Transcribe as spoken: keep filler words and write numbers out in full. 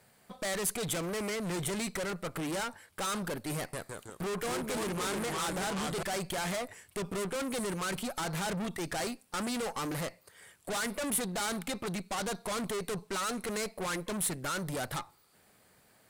Paris के जमने में निर्जलीकरण प्रक्रिया काम करती है। प्रोटॉन के निर्माण में आधारभूत इकाई क्या है? तो प्रोटॉन के निर्माण की आधारभूत इकाई अमीनो अम्ल है। क्वांटम सिद्धांत के प्रतिपादक कौन थे? तो प्लांक ने क्वांटम सिद्धांत दिया था।